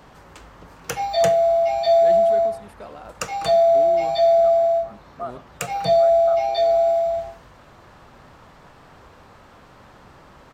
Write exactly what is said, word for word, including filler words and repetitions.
E a gente vai conseguir ficar lá, boa. Mano,